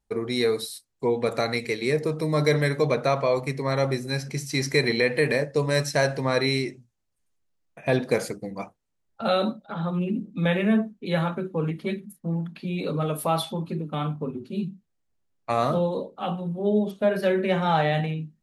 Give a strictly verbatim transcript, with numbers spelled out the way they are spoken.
जरूरी है उसको बताने के लिए। तो तुम अगर मेरे को बता पाओ कि तुम्हारा बिजनेस किस चीज के रिलेटेड है तो मैं शायद तुम्हारी हेल्प कर सकूंगा। अ, हम मैंने ना यहाँ पे खोली थी एक फूड की, मतलब फास्ट फूड की दुकान खोली थी। तो हाँ। अब वो उसका रिजल्ट यहाँ आया नहीं।